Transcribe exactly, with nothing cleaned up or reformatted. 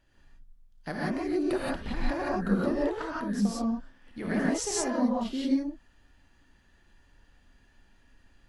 I really don't have good Arkansas. You really said I want you.